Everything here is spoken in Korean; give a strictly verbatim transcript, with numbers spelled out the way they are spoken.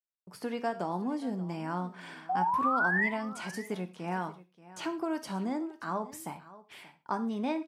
목소리가 너무 좋네요. 앞으로 언니랑 자주 들을게요. 참고로 저는 아홉 살, 언니는